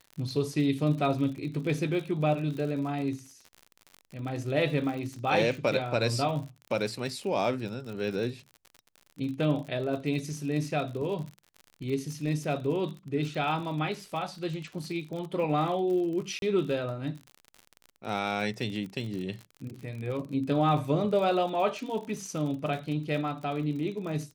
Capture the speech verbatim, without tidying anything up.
Como se fosse fantasma. E tu percebeu que o barulho dela é mais é mais leve, é mais baixo É, que pare- a parece, Rundown? parece mais suave, né? Na verdade. Então, ela tem esse silenciador e esse silenciador deixa a arma mais fácil da gente conseguir controlar o, o tiro dela, né? Ah, entendi, entendi. Entendeu? Então a Vandal ela é uma ótima opção para quem quer matar o inimigo, mas